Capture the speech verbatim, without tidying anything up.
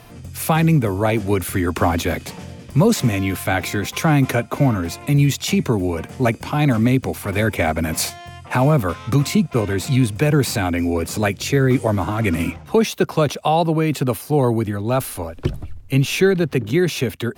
Finding the right wood for your project. Most manufacturers try and cut corners and use cheaper wood like pine or maple for their cabinets. However, boutique builders use better sounding woods like cherry or mahogany. Push the clutch all the way to the floor with your left foot. Ensure that the gear shifter